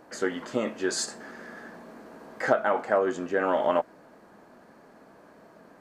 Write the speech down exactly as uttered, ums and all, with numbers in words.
So you can't just cut out calories in general on a